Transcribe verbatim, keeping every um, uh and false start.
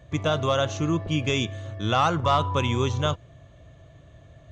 पिता द्वारा शुरू की गई लाल बाग परियोजना